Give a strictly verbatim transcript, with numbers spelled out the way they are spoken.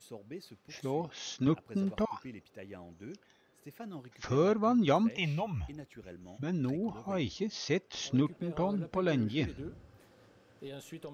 Slå snutten på. Før var han jamt innom, men nå har jeg ikke sett snutten på han på lenge.